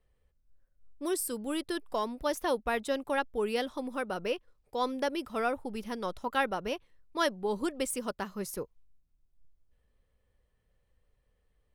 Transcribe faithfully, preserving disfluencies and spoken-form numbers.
মোৰ চুবুৰীটোত কম পইচা উপাৰ্জন কৰা পৰিয়ালসমূহৰ বাবে কমদামী ঘৰৰ সুবিধা নথকাৰ বাবে মই বহুত বেছি হতাশ হৈছোঁ।